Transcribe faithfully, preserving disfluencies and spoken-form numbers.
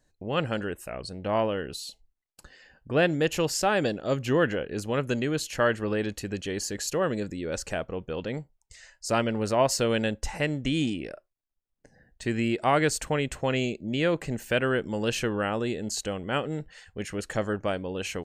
one hundred thousand dollars. Glenn Mitchell Simon of Georgia is one of the newest charged related to the J six storming of the U S Capitol building. Simon was also an attendee to the August twenty twenty Neo-Confederate Militia Rally in Stone Mountain, which was covered by Militia